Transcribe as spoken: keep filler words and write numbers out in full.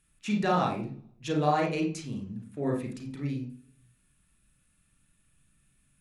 She died July eighteenth, four fifty-three.